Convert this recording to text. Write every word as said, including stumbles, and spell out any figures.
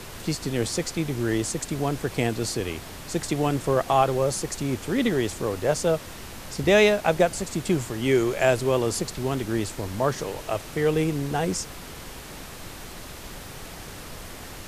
Just near sixty degrees, sixty-one for Kansas City, sixty-one for Ottawa, sixty-three degrees for Odessa. Sedalia, I've got sixty-two for you, as well as sixty-one degrees for Marshall. A fairly nice